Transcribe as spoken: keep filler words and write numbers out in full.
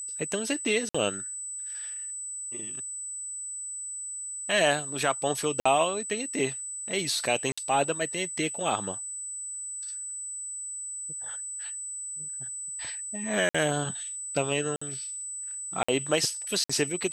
Aí tem uns E Tês, mano. E- É, no Japão feudal e tem E Tê. É isso, cara. Tem espada, mas tem E Tê com arma. É, também não. Aí, mas, tipo assim, você viu que